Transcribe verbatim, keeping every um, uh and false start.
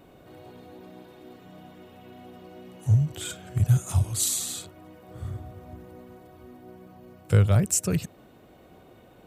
Und wieder aus. Bereits durch